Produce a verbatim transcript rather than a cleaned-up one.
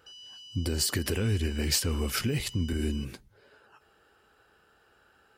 Das Getreide wächst auch auf schlechten Böden.